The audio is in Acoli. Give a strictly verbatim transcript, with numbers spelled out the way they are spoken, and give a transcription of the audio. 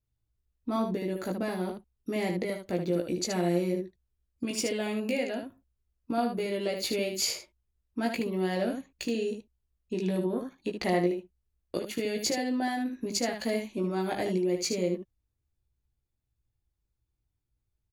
ma obedo kabaka me adek pa jo Israel. Michelangelo ma obedo lacwec ma kinywalo ki i lobo Italy ocweyo cal man nicake i mwaka alip acel.